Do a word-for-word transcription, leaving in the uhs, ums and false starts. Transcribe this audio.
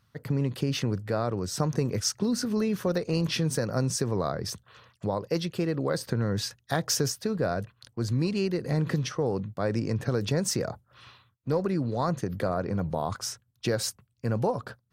Communication with God was something exclusively for the ancients and uncivilized, while educated Westerners' access to God was mediated and controlled by the intelligentsia. Nobody wanted God in a box, just in a book.